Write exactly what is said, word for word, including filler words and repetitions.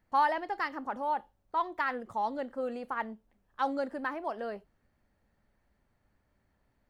พอแล้วไม่ต้องการคำขอโทษต้องการขอเงินคืนรีฟันเอาเงินคืนมาให้หมดเลย